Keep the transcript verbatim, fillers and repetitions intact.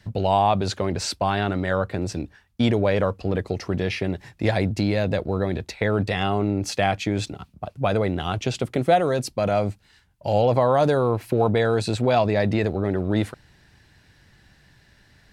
blob is going to spy on Americans and eat away at our political tradition. The idea that we're going to tear down statues, not, by, by the way, not just of Confederates, but of all of our other forebears as well. The idea that we're going to re-